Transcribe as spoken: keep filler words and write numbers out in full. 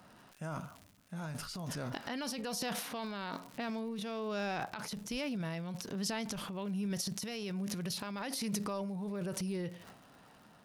Ja, ja, interessant, ja. En als ik dan zeg van, uh, ja, maar hoezo uh, accepteer je mij? Want we zijn toch gewoon hier met z'n tweeën. Moeten we er samen uit zien te komen hoe we dat hier